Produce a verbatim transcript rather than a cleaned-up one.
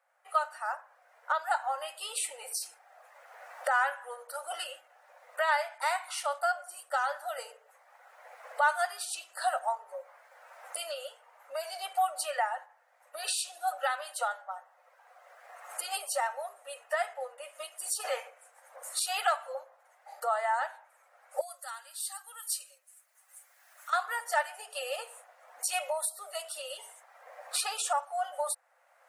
কথা আমরা অনেকেই শুনেছি। তার গ্রন্থগুলি প্রায় এক শতাব্দী কাল ধরে বাঙালির শিক্ষার অঙ্গ। তিনি মেদিনীপুর জেলার বীরসিংহ গ্রামে জন্মান। তিনি যেমন বিদ্যায় পণ্ডিত ব্যক্তি ছিলেন, সেই রকম দয়ার ও দানের সাগরও ছিলেন। আমরা চারিদিকে যে বস্তু দেখি, সেই সকল বস্তু